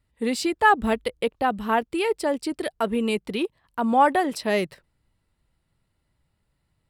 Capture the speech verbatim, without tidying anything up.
ऋषिता भट्ट एकटा भारतीय चलचित्र अभिनेत्री आ मॉडल छथि।